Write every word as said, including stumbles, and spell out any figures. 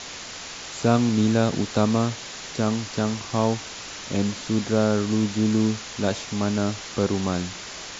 Sang Nila Utama, Chan Chang How and Sundarajulu Lakshmana Perumal.